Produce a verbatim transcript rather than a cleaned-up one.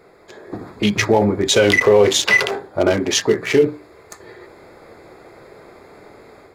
each one with its own price and own description.